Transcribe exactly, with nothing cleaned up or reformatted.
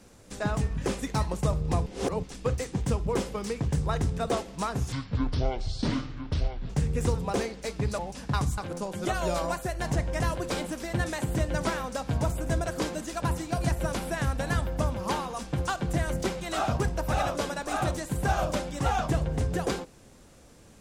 See, I'm a stuff my world, but it to work for me like I love my Kiss over my name, and you know, I'll stop and toss it Yo, up, y'all. I said, now check it out, we getting severe, I'm messing around. Uh, what's the name of the cool, the jigga, oh yes, I'm sound, and I'm from Harlem. Uptown's kicking it, oh, with the fucking oh, blow of the beat, oh, just so wicked, oh, dope, dope.